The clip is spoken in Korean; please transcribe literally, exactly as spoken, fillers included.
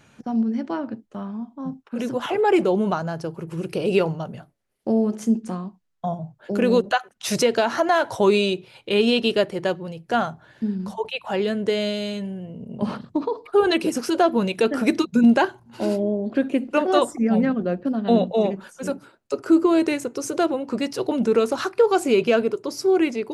그래서 한번 해봐야겠다. 아, 벌써, 그리고 할 말이 너무 많아져. 그리고 그렇게 애기 엄마면. 어, 진짜. 어. 그리고 어, 딱 주제가 하나 거의 애 얘기가 되다 보니까 음. 거기 관련된 표현을 계속 쓰다 보니까 그게 또 는다? 어, 그렇게 그럼 또, 하나씩 어, 영역을 어, 넓혀나가는 거지, 어. 그래서 그치? 또 그거에 대해서 또 쓰다 보면 그게 조금 늘어서 학교 가서 얘기하기도 또 수월해지고